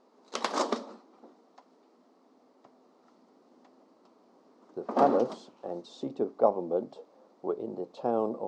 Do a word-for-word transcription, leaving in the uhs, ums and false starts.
The palace and seat of government were in the town of